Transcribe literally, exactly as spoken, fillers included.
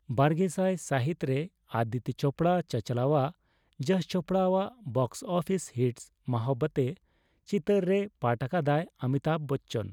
ᱵᱟᱨᱜᱮᱥᱟᱭ ᱥᱟᱹᱦᱤᱛ ᱨᱮ ᱟᱫᱤᱛᱛᱚ ᱪᱳᱯᱲᱟ ᱪᱟᱪᱞᱟᱣᱟᱜ ᱡᱚᱥ ᱪᱳᱯᱲᱟᱣᱟᱜ ᱵᱚᱠᱥ ᱚᱯᱷᱤᱥ ᱦᱤᱴ ᱢᱚᱦᱟᱵᱵᱚᱛᱮ ᱪᱤᱛᱟᱹᱨ ᱨᱮ ᱯᱟᱴ ᱟᱠᱟᱫᱟᱭ ᱚᱢᱤᱛᱟᱵᱷ ᱵᱚᱪᱪᱚᱱ ᱾